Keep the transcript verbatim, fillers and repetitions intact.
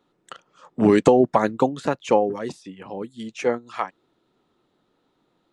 回到辦公室座位時可以將鞋